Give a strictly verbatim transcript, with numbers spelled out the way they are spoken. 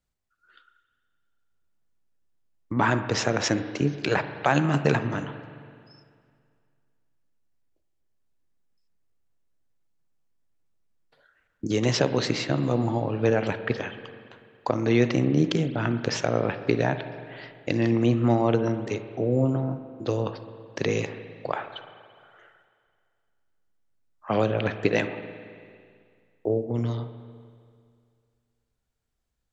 Vas a empezar a sentir las palmas de las manos. Y en esa posición vamos a volver a respirar. Cuando yo te indique, vas a empezar a respirar en el mismo orden de uno, dos, tres, cuatro. Ahora respiremos. uno,